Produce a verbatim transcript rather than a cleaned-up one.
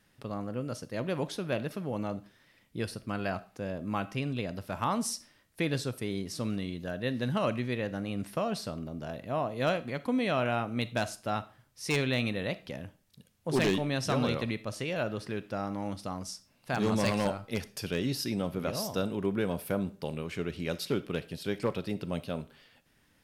på ett annorlunda sätt. Jag blev också väldigt förvånad just att man lät Martin leda, för hans filosofi som ny där, den, den hörde vi redan inför söndagen där. Ja, jag, jag kommer göra mitt bästa, se hur länge det räcker. Och sen och det, kommer jag sannolikt ja, ja. bli passerad och sluta någonstans femma, jo, sexa. Man har ett race innanför västen ja. och då blev man femtonde och körde helt slut på däcken. Så det är klart att inte man kan